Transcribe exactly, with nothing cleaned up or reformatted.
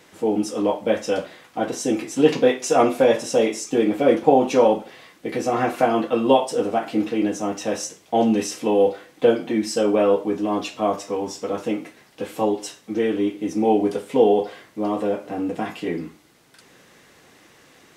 performs a lot better. I just think it's a little bit unfair to say it's doing a very poor job, because I have found a lot of the vacuum cleaners I test on this floor don't do so well with large particles, but I think the fault really is more with the floor rather than the vacuum.